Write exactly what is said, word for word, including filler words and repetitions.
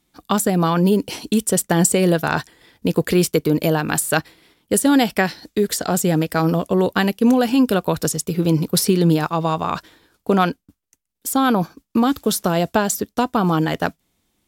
asema on niin itsestään selvää niin kuin kristityn elämässä. Ja se on ehkä yksi asia, mikä on ollut ainakin mulle henkilökohtaisesti hyvin niin kuin silmiä avaavaa, kun on saanut matkustaa ja päässyt tapaamaan näitä